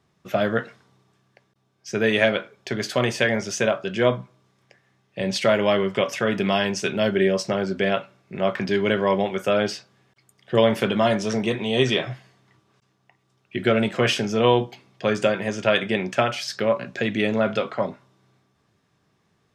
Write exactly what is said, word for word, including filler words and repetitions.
the favourite. So there you have it. Took us twenty seconds to set up the job, and straight away we've got three domains that nobody else knows about, and I can do whatever I want with those. Crawling for domains doesn't get any easier. If you've got any questions at all, please don't hesitate to get in touch. Scott at p b n lab dot com.